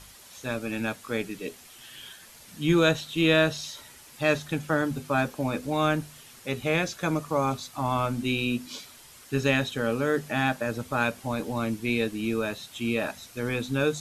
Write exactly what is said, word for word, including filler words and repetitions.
seven and upgraded it. U S G S has confirmed the five point one. It has come across on the Disaster Alert app as a five point one via the U S G S. There is no